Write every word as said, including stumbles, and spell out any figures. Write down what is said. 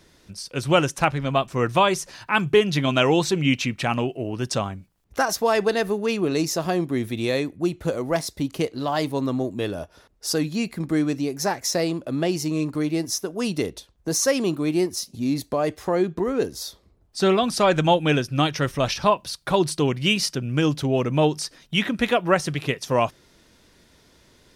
as well as tapping them up for advice and binging on their awesome YouTube channel all the time. That's why whenever we release a homebrew video, we put a recipe kit live on the Malt Miller, so you can brew with the exact same amazing ingredients that we did. The same ingredients used by pro brewers. So alongside the Malt Miller's nitro-flushed hops, cold-stored yeast and milled-to-order malts, you can pick up recipe kits for our